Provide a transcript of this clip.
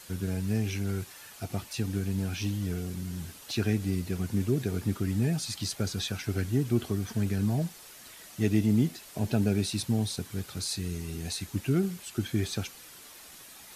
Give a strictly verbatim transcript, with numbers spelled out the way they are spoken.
de la neige à partir de l'énergie euh, tirée des, des retenues d'eau, des retenues collinaires. C'est ce qui se passe à Serre-Chevalier, d'autres le font également. Il y a des limites. En termes d'investissement, ça peut être assez, assez coûteux. Ce que fait Serge